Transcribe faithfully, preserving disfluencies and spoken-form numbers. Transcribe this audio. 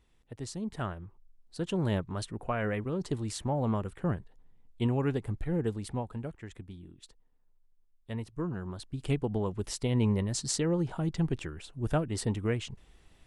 At the same time, such a lamp must require a relatively small amount of current in order that comparatively small conductors could be used, and its burner must be capable of withstanding the necessarily high temperatures without disintegration.